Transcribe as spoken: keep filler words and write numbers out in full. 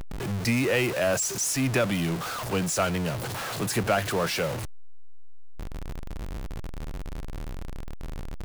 D A S C W when signing up. Let's get back to our show.